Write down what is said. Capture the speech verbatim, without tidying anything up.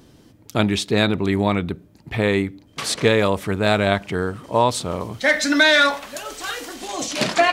Understandably wanted to pay scale for that actor also. Checks in the mail! No time for bullshit!